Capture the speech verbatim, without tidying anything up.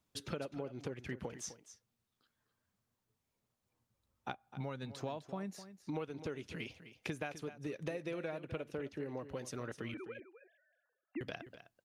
put up more than thirty-three points. Uh, more than twelve points? More than thirty-three. Because that's what the, they, they would have had to put up thirty-three or more points in order for you to win. You're bad.